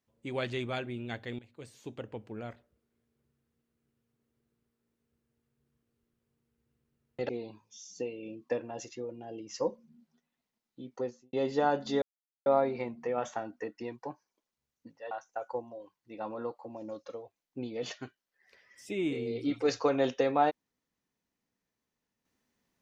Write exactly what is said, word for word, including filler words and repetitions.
Igual J Balvin acá en México es súper popular. que se internacionalizó y pues ella lleva vigente bastante tiempo, ya está como, digámoslo, como en otro nivel. Sí, Eh, y pues con el tema